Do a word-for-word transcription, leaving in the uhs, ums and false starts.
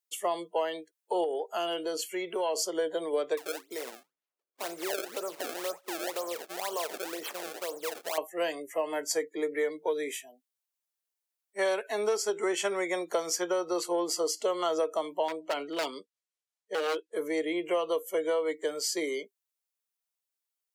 from point O and it is free to oscillate in vertical plane. And we are at a particular period of a small oscillations of this half ring from its equilibrium position. Here in this situation we can consider this whole system as a compound pendulum. Here if we redraw the figure we can see